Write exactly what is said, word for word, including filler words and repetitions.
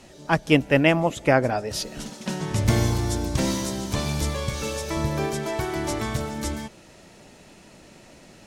a quien tenemos que agradecer.